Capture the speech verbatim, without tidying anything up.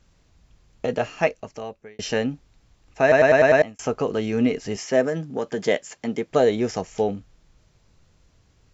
At the height of the operation, Fire encircled the units with seven water jets and deployed the use of foam.